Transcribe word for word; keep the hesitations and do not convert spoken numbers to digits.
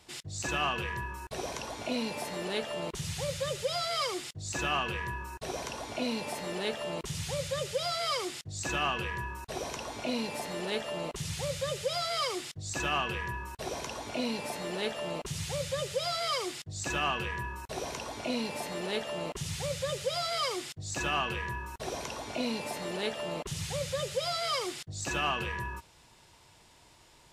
Solid. It's liquid. It's a gas. Solid. It's liquid. It's a gas. Solid. It's liquid. It's a gas. Solid. It's liquid. It's a gas. Solid. It's liquid. It's a gas. Solid. It's liquid. It's a gas. Solid.